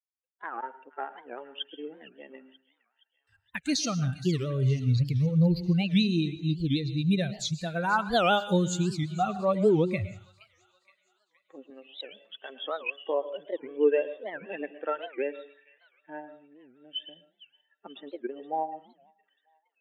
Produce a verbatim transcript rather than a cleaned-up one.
Ahora toca, ja ho escriu en gèneres. A què sona Hidrogènesi? Que no, no us conec i, i podries dir, mira, si t'agrada o si, si et va el rotllo o què? Pues no sé, les cançons pop entretingudes, eh, electròniques, eh, no sé, amb sentit d'un humor.